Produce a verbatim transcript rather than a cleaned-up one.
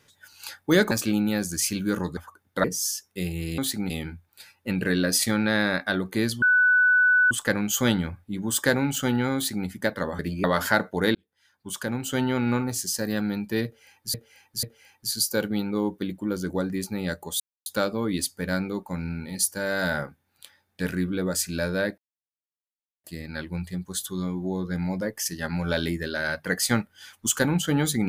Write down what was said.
Voy a con las líneas de Silvio Rodríguez eh, en relación a, a lo que es buscar un sueño. Y buscar un sueño significa trabajar, trabajar por él. Buscar un sueño no necesariamente es, es, es estar viendo películas de Walt Disney acostado y esperando con esta terrible vacilada que en algún tiempo estuvo de moda, que se llamó la ley de la atracción. Buscar un sueño significa